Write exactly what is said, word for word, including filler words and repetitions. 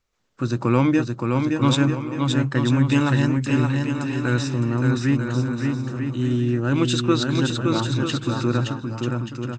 Pues de Colombia, de Colombia, no sé, no sé, cayó muy bien la gente, la gente, la gastronomía muy rica, y hay muchas cosas, hay muchas cosas, mucha cultura, cultura, cultura.